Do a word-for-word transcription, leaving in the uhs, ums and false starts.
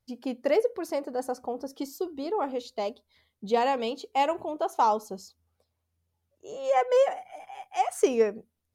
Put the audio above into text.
de que treze por cento dessas contas que subiram a hashtag diariamente eram contas falsas. E é meio... É, é assim...